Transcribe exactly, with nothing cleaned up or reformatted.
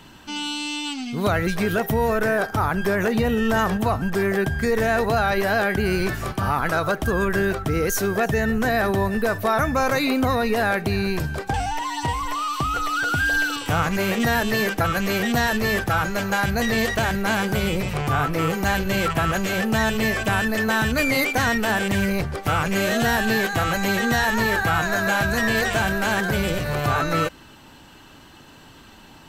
வழியில போற ஆண்களை எல்லாம் வம்பிழுக்கிற வாயாடி ஆணவத்தோடு பேசுவதென்ன உங்க பரம்பரை நோயாடி தானே நானே தன்னே நானே தான நானே தானே தானே நானே தன்னே நானே தான நானே தானே தானே நானே தன்னே நானே தான நானே தானே தானே